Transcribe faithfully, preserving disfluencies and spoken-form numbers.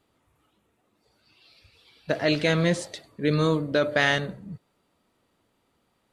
The alchemist removed the pan.